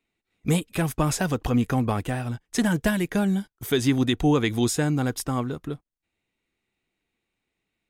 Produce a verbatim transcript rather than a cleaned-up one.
Mais quand vous pensez à votre premier compte bancaire, tu sais, dans le temps à l'école, là, vous faisiez vos dépôts avec vos scènes dans la petite enveloppe. Là.